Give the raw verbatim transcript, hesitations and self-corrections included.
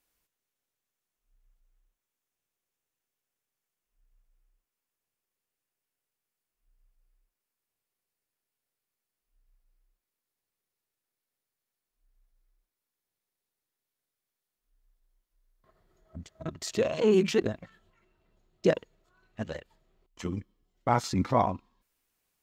Stage it. Yeah. And then. Passing cloud.